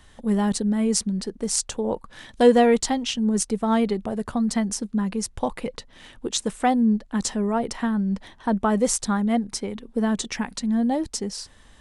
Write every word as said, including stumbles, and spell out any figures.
without amazement at this talk, though their attention was divided by the contents of Maggie's pocket, which the friend at her right hand had by this time emptied without attracting her notice.